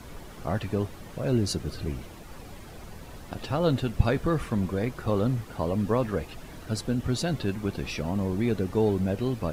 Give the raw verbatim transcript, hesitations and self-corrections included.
Article by Elizabeth Lee. A talented piper from Graiguecullen, Colin Broderick, has been presented with the Sean O'Riordan Gold Medal by